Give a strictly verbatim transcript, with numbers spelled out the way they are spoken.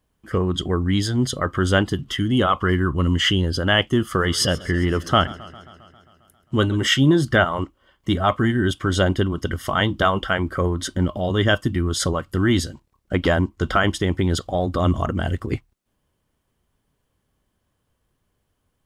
codes or reasons are presented to the operator when a machine is inactive for a set period of time. When the machine is down, the operator is presented with the defined downtime codes, and all they have to do is select the reason. Again, the timestamping is all done automatically.